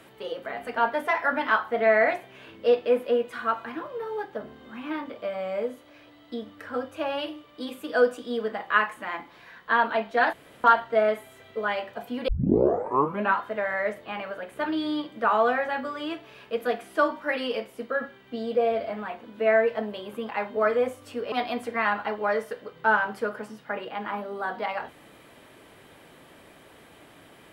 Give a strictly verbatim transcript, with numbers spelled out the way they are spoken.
favorites. I got this at Urban Outfitters. It is a top, I don't know what the brand is, Ecote, E C O T E with an accent. Um, I just bought this like a few days ago at Urban Outfitters, and it was like seventy dollars, I believe. It's like so pretty. It's super beaded and like very amazing. I wore this to on Instagram. I wore this um, to a Christmas party, and I loved it. I got